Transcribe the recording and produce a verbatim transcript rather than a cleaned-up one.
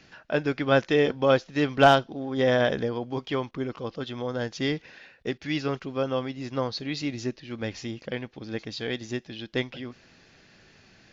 un documentaire, bon, c'était une blague où il y a les robots qui ont pris le contrôle du monde entier. Et puis ils ont trouvé un homme, ils disent non, celui-ci il disait toujours merci. Quand il nous posait la question, il disait toujours thank you.